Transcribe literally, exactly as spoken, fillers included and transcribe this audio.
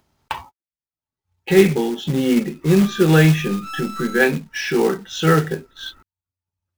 Cables need insulation to prevent short circuits.